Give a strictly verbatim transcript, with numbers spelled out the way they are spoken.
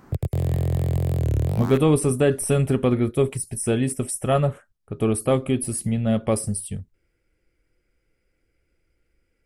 Мы готовы создать центры подготовки специалистов в странах, которые сталкиваются с минной опасностью.